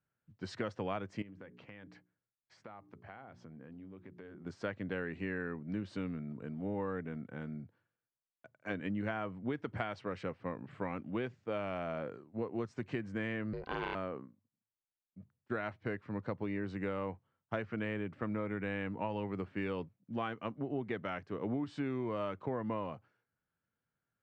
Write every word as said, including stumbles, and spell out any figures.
discussed a lot of teams that can't stop the pass, and and you look at the the secondary here, Newsome and, and Ward, and and and and you have with the pass rush up front, front with uh, what what's the kid's name? Uh, draft pick from a couple years ago, hyphenated from Notre Dame, all over the field. Line, uh, we'll get back to it. Owusu uh, Koromoa.